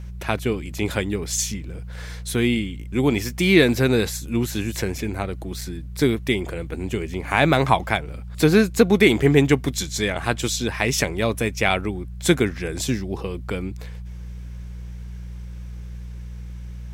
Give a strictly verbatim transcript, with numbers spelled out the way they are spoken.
它就已经很有戏了。所以如果你是第一人称的如实去呈现它的故事，这个电影可能本身就已经还蛮好看了。只是这部电影偏偏就不止这样，它就是还想要再加入这个人是如何跟